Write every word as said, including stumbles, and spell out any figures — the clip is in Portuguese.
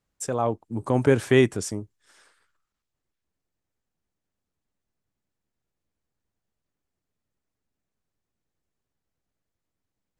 sei lá, o, o quão perfeito, assim.